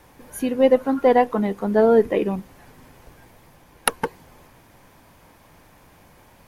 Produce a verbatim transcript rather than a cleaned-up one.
Sirve de frontera con el condado de Tyrone.